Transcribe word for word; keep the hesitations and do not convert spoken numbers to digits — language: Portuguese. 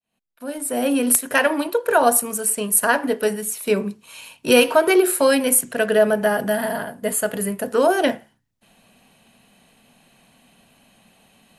Pois é, e eles ficaram muito próximos, assim, sabe? Depois desse filme. E aí, quando ele foi nesse programa da, da- dessa apresentadora,